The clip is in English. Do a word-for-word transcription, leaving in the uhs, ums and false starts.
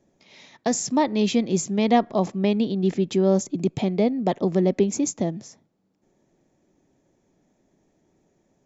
A smart nation is made up of many individuals, independent but overlapping systems.